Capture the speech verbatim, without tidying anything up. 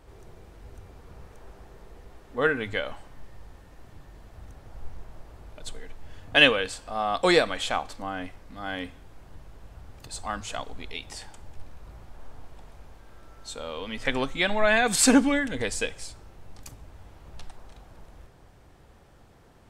Where did it go? That's weird. Anyways, uh, oh yeah, my shout, my my disarm shout will be eight. So let me take a look again. What I have, Cineplayer. Okay, six.